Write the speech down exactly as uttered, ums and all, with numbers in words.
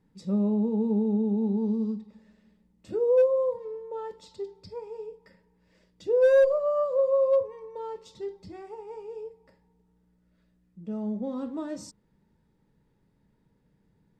told. Too much to take, too much to take. Don't want my